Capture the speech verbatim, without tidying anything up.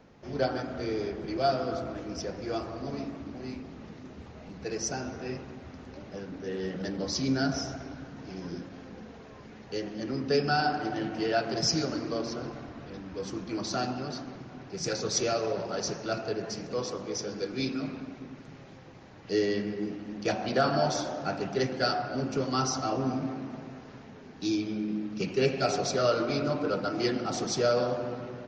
puramente privado, es una iniciativa muy, muy interesante de mendocinas en, en un tema en el que ha crecido Mendoza en los últimos años, que se ha asociado a ese clúster exitoso que es el del vino, eh, que aspiramos a que crezca mucho más aún y que crezca asociado al vino, pero también asociado